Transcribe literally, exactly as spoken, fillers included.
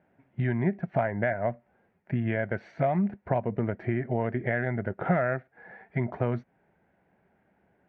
you need to find out the, uh, the summed probability or the area under the curve enclosed